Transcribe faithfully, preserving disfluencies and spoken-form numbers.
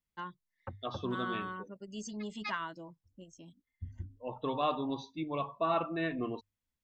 ma assolutamente. proprio di significato. Sì, sì. Ho trovato uno stimolo a farne, nonostante